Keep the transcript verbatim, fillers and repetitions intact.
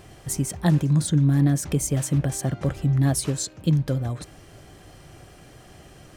antimusulmanas que se hacen pasar por gimnasios en toda Australia.